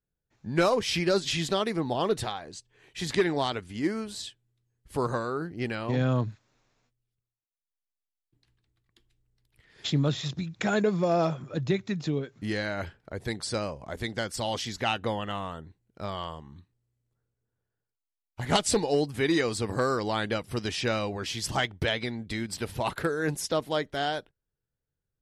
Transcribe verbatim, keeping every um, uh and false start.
No, she does. She's not even monetized. She's getting a lot of views for her, you know. Yeah. She must just be kind of uh, addicted to it. Yeah, I think so. I think that's all she's got going on. Um, I got some old videos of her lined up for the show where she's like begging dudes to fuck her and stuff like that.